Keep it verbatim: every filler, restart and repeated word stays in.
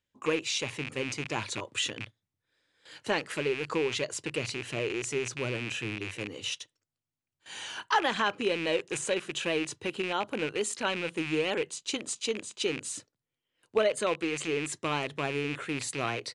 Great chef invented that option. Thankfully, the courgette spaghetti phase is well and truly finished. On a happier note, the sofa trade's picking up, and at this time of the year, it's chintz, chintz, chintz. Well, it's obviously inspired by the increased light,